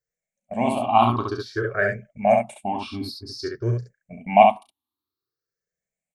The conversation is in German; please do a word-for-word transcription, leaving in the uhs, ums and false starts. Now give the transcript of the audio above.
Rosa arbeitet für ein Marktforschungsinstitut und macht